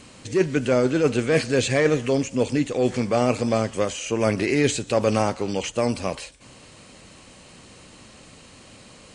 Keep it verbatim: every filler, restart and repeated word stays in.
Dit beduidde dat de weg des heiligdoms nog niet openbaar gemaakt was, zolang de eerste tabernakel nog stand had.